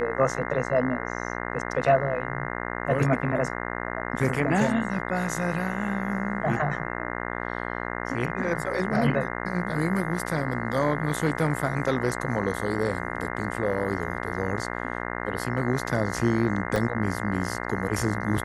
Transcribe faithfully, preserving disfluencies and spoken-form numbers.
doce, trece años despechado y ya te imaginarás de que nada pasará. Ajá. Sí, eso es bueno. A mí me gusta. No, no soy tan fan tal vez como lo soy de, de Pink Floyd o The Doors, pero sí me gusta. Sí tengo mis, mis, como dices, gustos